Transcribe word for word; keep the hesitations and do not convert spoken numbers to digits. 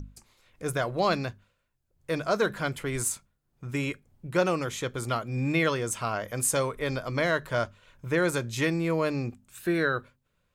is that, one, in other countries, the gun ownership is not nearly as high. And so in America, there is a genuine fear